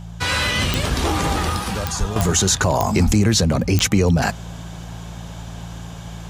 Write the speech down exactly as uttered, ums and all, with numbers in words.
Godzilla versus Kong in theaters and on H B O Max.